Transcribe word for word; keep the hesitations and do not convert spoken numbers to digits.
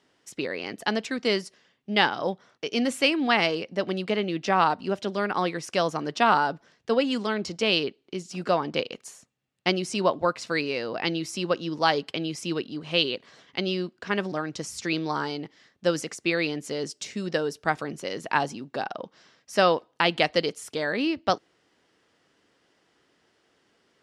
experience. And the truth is, no. In the same way that when you get a new job, you have to learn all your skills on the job, the way you learn to date is you go on dates and you see what works for you and you see what you like and you see what you hate and you kind of learn to streamline those experiences to those preferences as you go. So I get that it's scary, but